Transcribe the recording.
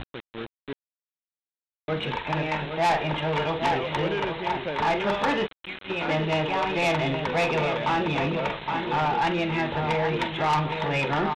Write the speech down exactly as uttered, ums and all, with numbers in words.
We're just going to cut that into little pieces. I prefer to steam in this than in regular onion. Uh, onion has a very strong flavor.